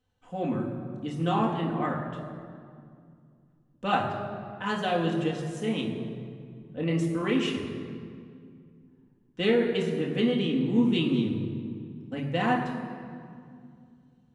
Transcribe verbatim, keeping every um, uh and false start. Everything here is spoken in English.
Homer, is not an art, but, as I was just saying, an inspiration. There is a divinity moving you, like that